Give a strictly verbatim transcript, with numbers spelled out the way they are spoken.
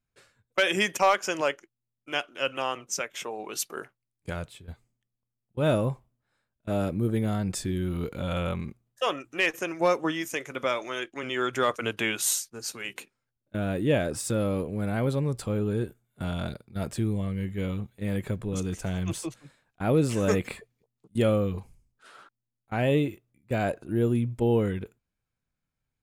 But he talks in like a non-sexual whisper. Gotcha. Well, uh, moving on to um. So Nathan, what were you thinking about when when you were dropping a deuce this week? Uh, yeah. So when I was on the toilet, uh, not too long ago, and a couple other times, I was like, "Yo, I got really bored